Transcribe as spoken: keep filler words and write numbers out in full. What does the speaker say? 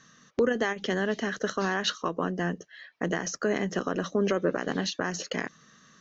او را در کنار تخت خواهرش خواباندند و دستگاه انتقال خون را به بدنش وصل کردند.